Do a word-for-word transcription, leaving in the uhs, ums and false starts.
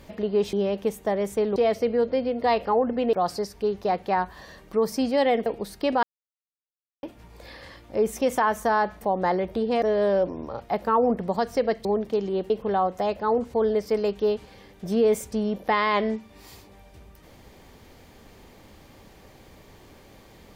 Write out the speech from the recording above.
Application है, किस तरह से लोग ऐसे भी होते हैं जिनका अकाउंट भी नहीं, प्रोसेस के क्या क्या प्रोसीजर है उसके बाद इसके साथ साथ फॉर्मेलिटी है। अकाउंट बहुत से बच्चों के लिए भी खुला होता है, अकाउंट खोलने से लेके जीएसटी, पैन,